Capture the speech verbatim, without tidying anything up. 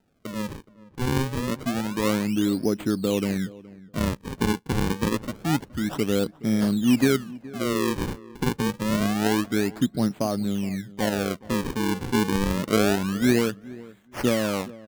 and do what you're building. Uh, a huge piece of it, and you did raise a two point five million dollars earlier in the year. So